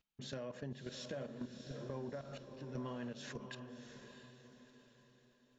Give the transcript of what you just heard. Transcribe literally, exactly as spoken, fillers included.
himself into a stone that rolled up to the miner's foot.